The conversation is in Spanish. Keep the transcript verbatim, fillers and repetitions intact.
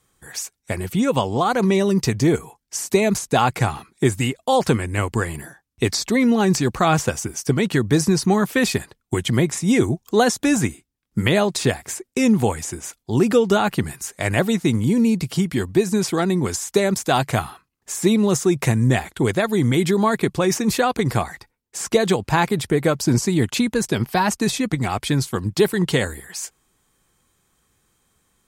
And if you have a lot of mailing to do, Stamps dot com is the ultimate no-brainer. It streamlines your processes to make your business more efficient, which makes you less busy. Mail checks, invoices, legal documents, and everything you need to keep your business running with Stamps dot com. Seamlessly connect with every major marketplace and shopping cart. Schedule package pickups and see your cheapest and fastest shipping options from different carriers.